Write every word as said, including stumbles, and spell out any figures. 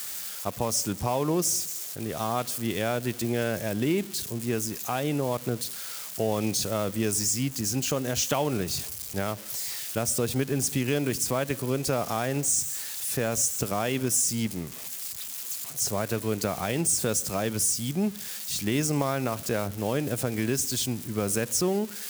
Apostel Paulus, in die Art, wie er die Dinge erlebt und wie er sie einordnet und äh, wie er sie sieht, die sind schon erstaunlich. Ja. Lasst euch mit inspirieren durch zweiter Korinther eins, Vers drei bis sieben. zweiter Korinther eins, Vers drei bis sieben. Ich lese mal nach der neuen evangelistischen Übersetzung.